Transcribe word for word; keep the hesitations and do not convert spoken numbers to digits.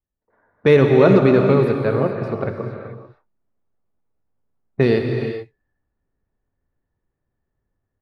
Pero jugando videojuegos de terror es otra cosa. Sí.